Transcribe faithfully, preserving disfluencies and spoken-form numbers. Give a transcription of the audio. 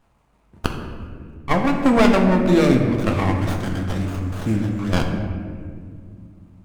I wonder when I will be able to harvest anything from feeding me up.